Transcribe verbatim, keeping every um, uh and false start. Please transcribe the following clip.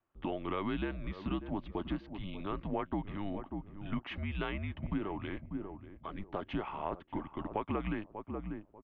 दोंगरावेल्यान निसरत वचपाचे स्किईंगांत वांटो घेवंक लक्ष्मी लायनीत उबे रावले आनी ताचे हात कडकडपाक लागले.